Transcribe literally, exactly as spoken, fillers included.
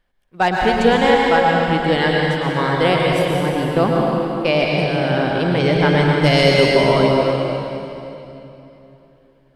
Va in prigione, vanno in prigione anche sua madre e suo marito, che eh, immediatamente dopo